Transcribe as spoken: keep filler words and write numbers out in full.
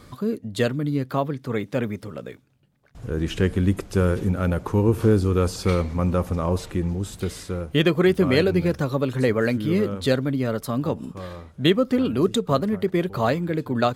ஜெர்மனிய காவல்துறை தெரிவித்துள்ளது. Die Strecke liegt in einer Kurve, sodass man davon ausgehen muss, dass இது குறித்து மேலதிக தகவல்களை வழங்கிய ஜெர்மனிய அரசாங்கம் விபத்தில் நூற்று பதினெட்டு பேர் காயங்களுக்குள்ளாக